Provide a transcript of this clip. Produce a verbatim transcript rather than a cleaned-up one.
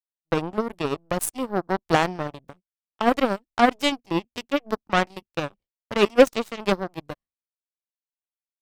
ಬೆಂಗಳೂರಿಗೆ ಬಸ್ಲಿ ಹೋಗೋ ಪ್ಲಾನ್ ಮಾಡಿದ್ದೆ. ಆದ್ರೆ ಅರ್ಜೆಂಟ್ಲಿ ಟಿಕೆಟ್ ಬುಕ್ ಮಾಡ್ಲಿಕ್ಕೆ ರೈಲ್ವೆ ಸ್ಟೇಷನ್ಗೆ ಹೋಗಿದ್ದೆ.